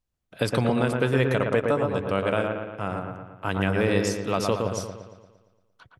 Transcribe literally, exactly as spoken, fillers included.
Es como una especie de carpeta donde tú agra- a- añades las hojas.